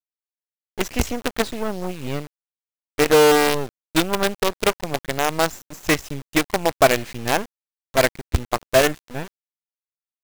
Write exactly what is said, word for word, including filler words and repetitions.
Es que siento que eso iba muy bien, pero de un momento a otro como que nada más se sintió como para el final, para que te impactara el final.